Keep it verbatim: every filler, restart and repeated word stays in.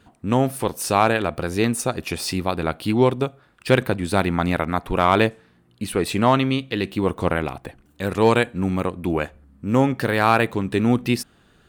Non forzare la presenza eccessiva della keyword, cerca di usare in maniera naturale i suoi sinonimi e le keyword correlate. Errore numero due. Non creare contenuti